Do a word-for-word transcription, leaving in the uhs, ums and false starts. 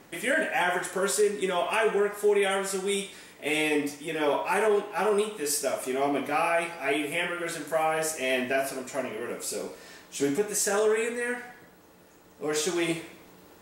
If you're an average person, you know, I work forty hours a week, and you know, I don't, I don't eat this stuff. You know, I'm a guy. I eat hamburgers and fries, and that's what I'm trying to get rid of. So, should we put the celery in there, or should we?